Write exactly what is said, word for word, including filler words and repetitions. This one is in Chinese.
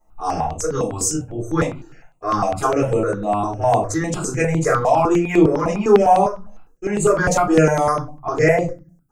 啊，这个我是不会啊挑任何人的哦。哦今天就只跟你讲 only you only you 哦，跟你说不要挑别人哦 ，OK。